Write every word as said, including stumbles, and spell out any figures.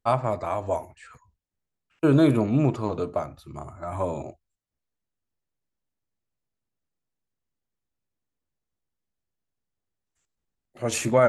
阿法达网球是那种木头的板子嘛，然后好奇怪